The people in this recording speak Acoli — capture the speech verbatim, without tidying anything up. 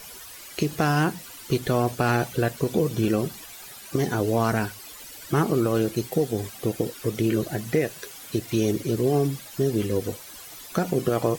Kipar pi to pa latuk odilo me awora ma oloyo kikopo tuko odilo adek i piem i Rom me wi lobo ka odoko